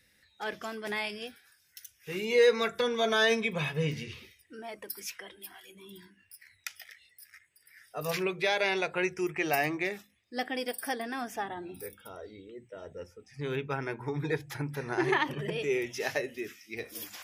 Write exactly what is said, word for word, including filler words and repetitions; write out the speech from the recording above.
और कौन बनाएंगे? ये मटन बनाएंगी भाभी जी। मैं तो कुछ करने वाली नहीं हूँ। अब हम लोग जा रहे हैं, लकड़ी तोड़ के लाएंगे। लकड़ी रखल है ना वो सारा में। देखा ये दादा सोचने वही बहाना घूम ले तन तना दे जाए देती है।